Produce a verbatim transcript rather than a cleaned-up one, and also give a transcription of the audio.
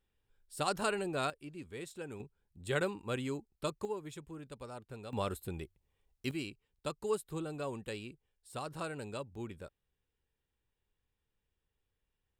సాధారణంగా ఇది వేస్ట్లను జఢం మరియు తక్కువ విషపూరిత పదార్థంగా మారుస్తుంది, ఇవి తక్కువ స్థూలంగా ఉంటాయి, సాధారణంగా బూడిద.